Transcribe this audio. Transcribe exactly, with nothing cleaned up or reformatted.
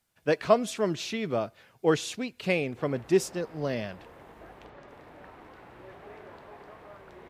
that comes from Sheba, or sweet cane from a distant land.